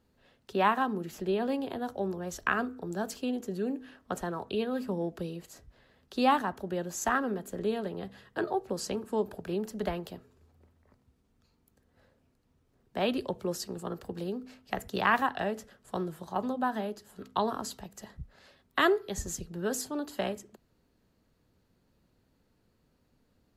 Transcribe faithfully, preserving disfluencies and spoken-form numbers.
Chiara moedigt leerlingen in haar onderwijs aan om datgene te doen wat hen al eerder geholpen heeft. Chiara probeerde samen met de leerlingen een oplossing voor het probleem te bedenken. Bij die oplossing van het probleem gaat Chiara uit van de veranderbaarheid van alle aspecten. En is ze zich bewust van het feit